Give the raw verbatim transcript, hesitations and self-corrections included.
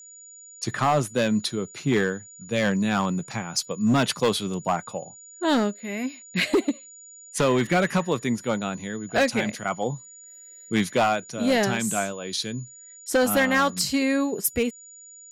to cause them to appear there now in the past, but much closer to the black hole. Oh, okay. So we've got a couple of things going on here. We've got okay. time travel. We've got uh, yes. time dilation. So is there um, now two space